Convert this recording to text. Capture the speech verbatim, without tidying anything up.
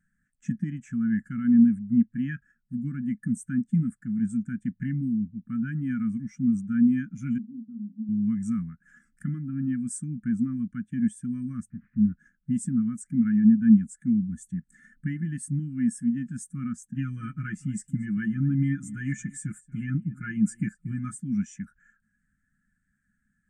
Четыре человека ранены в Днепре. В городе Константиновка в результате прямого попадания разрушено здание железнодорожного вокзала. Командование ВСУ признало потерю села Ласточкино в Ясиноватском районе Донецкой области. Появились новые свидетельства расстрела российскими военными, сдающихся в плен украинских военнослужащих.